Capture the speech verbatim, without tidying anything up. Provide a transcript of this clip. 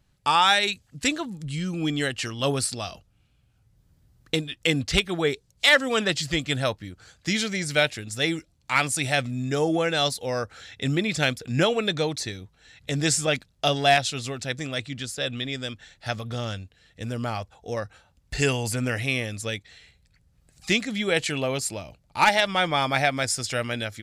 I think of you when you're at your lowest low and and take away everyone that you think can help you. These are these veterans. They honestly have no one else, or in many times, no one to go to. And this is like a last resort type thing. Like you just said, many of them have a gun in their mouth or pills in their hands. Like, think of you at your lowest low. I have my mom, I have my sister, I have my nephew.